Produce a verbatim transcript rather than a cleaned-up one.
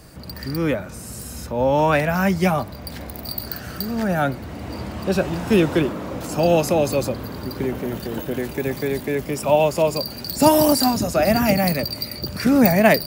グーや。そう、偉いやん。グーやん。よいしょ、ゆっくりゆっくり。そうそうそうそう。ゆっくりゆっくりゆっくりゆっくりゆっくりゆっくりゆっくりゆっくり。そうそうそう。そうそうそうそう。偉い偉い偉い。グーや、偉い。